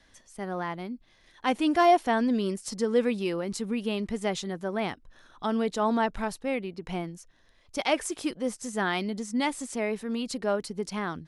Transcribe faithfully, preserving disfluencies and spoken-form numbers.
said Aladdin. "I think I have found the means to deliver you and to regain possession of the lamp, on which all my prosperity depends. To execute this design, it is necessary for me to go to the town.